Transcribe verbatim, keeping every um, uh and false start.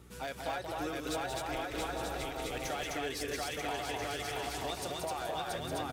I applied the glue. I tried to get it. Once applied.